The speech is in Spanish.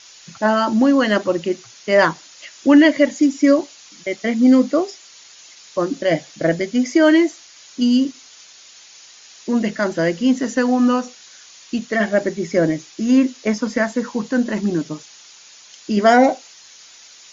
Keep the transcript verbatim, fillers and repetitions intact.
Está muy buena porque te da un ejercicio de tres minutos con tres repeticiones y un descanso de quince segundos y tres repeticiones. Y eso se hace justo en tres minutos. Y va